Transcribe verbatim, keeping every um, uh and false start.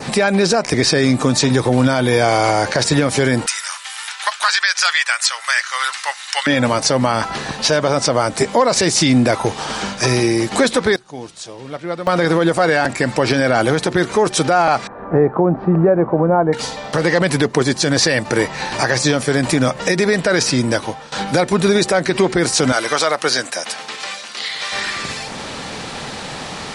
Quanti anni esatti che sei in consiglio comunale a Castiglion Fiorentino? Quasi mezza vita, insomma, ecco, un po', un po' meno, ma insomma sei abbastanza avanti. Ora sei sindaco. Eh, questo percorso, la prima domanda che ti voglio fare è anche un po' generale, questo percorso da eh, consigliere comunale praticamente di opposizione sempre a Castiglion Fiorentino e diventare sindaco, dal punto di vista anche tuo personale, cosa ha rappresentato?